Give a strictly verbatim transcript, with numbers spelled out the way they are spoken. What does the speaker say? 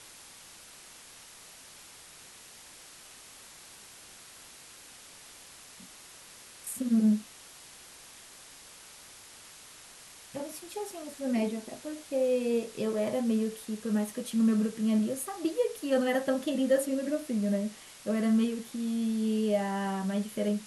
Sim. Eu me senti assim no ensino médio, até porque eu era meio que, por mais que eu tinha o meu grupinho ali, eu sabia que eu não era tão querida assim no grupinho, né? Eu era meio que a mais diferente